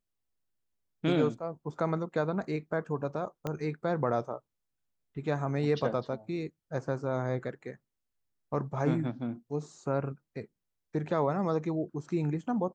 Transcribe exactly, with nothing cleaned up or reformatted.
ठीक है, हम्म। उसका उसका मतलब क्या था ना, एक पैर छोटा था और एक पैर बड़ा था। ठीक है, हमें ये अच्छा पता था अच्छा। कि ऐसा ऐसा है करके। और भाई हम्म हम्म हम्म। वो सर ए, फिर क्या हुआ ना, मतलब कि वो उसकी इंग्लिश ना बहुत